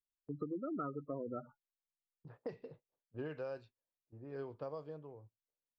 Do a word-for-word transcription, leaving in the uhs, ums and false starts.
Não tô nem da NASA pra rodar. Verdade. E eu tava vendo.